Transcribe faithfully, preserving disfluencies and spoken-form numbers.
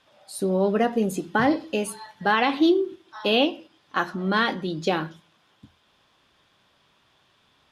Su obra principal es Barahin-e-Ahmadiyya.